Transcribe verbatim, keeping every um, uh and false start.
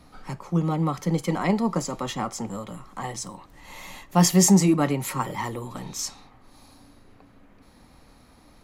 Herr Kuhlmann machte nicht den Eindruck, als ob er scherzen würde. Also, was wissen Sie über den Fall, Herr Lorenz?